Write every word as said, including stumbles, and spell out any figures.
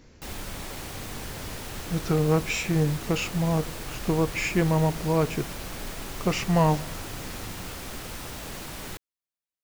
Это вообще кошмар, что вообще мама плачет, кошмар.